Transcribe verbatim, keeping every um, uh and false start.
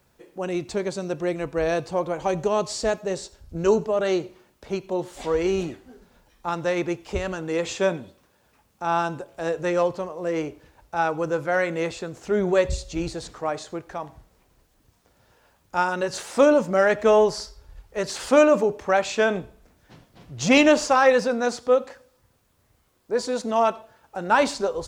when he took us in the breaking of bread, talked about how God set this nobody people free, and they became a nation, and uh, they ultimately uh, were the very nation through which Jesus Christ would come. And it's full of miracles. It's full of oppression. Genocide is in this book. This is not a nice little